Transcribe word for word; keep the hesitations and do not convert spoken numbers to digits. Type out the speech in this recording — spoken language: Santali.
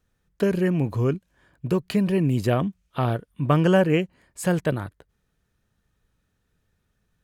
ᱩᱛᱛᱚᱨ ᱨᱮ ᱢᱩᱜᱷᱚᱞ, ᱫᱚᱠᱠᱷᱤᱱ ᱨᱮ ᱱᱤᱡᱟᱢ ᱟᱨ ᱵᱟᱝᱞᱟ ᱨᱮ ᱥᱟᱞᱛᱟᱱᱟᱛ ᱾